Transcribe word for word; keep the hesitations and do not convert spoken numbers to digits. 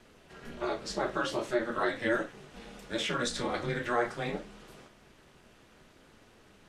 Uh, this is my personal favorite right here. This shirt is too ugly to dry clean.